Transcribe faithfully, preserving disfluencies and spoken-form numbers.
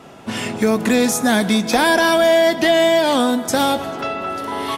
Your grace na the jar away day on top.